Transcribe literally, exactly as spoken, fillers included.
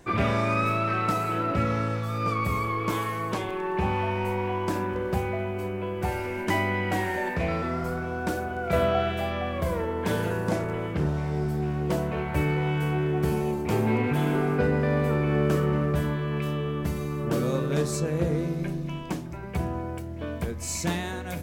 Well, they say that Santa